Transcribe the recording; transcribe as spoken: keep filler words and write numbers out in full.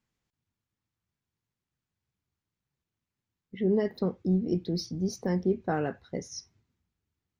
Jonathan Ive est aussi distingué par la presse.